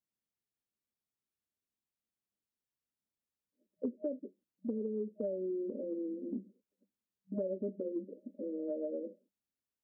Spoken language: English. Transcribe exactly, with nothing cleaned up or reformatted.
Except there is a um, there is a big uh,